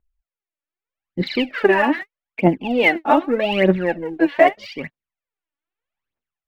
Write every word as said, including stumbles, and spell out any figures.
De sykfraach kin ien of mear wurden befetsje.